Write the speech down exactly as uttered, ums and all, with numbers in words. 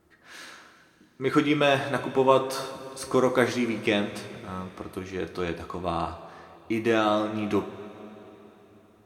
My chodíme nakupovat skoro každý víkend, protože to je taková ideální doba